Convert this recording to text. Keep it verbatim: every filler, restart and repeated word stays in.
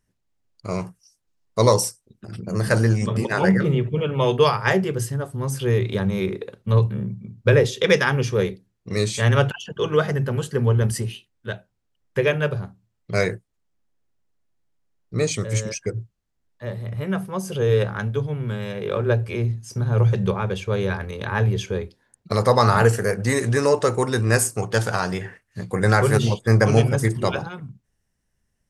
اه، خلاص نخلي م- الدين على ممكن جنب. يكون الموضوع عادي، بس هنا في مصر يعني ن- بلاش، ابعد عنه شوية. مش. يعني ما تروحش تقول لواحد انت مسلم ولا مسيحي، لا، تجنبها. ايوه، ماشي، مفيش آه، مشكلة. آه، هنا في مصر آه، عندهم آه، يقول لك ايه اسمها، روح الدعابة شوية، يعني عالية شوية. انا طبعا عارف ده- دي دي نقطة كل الناس متفقة عليها، يعني كلنا عارفين كل الش... المصريين كل دمهم الناس خفيف طبعا. كلها